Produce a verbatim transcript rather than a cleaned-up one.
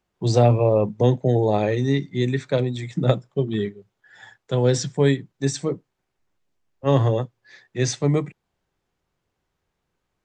usava banco online e ele ficava indignado comigo. Então esse foi, esse foi, aham, esse foi meu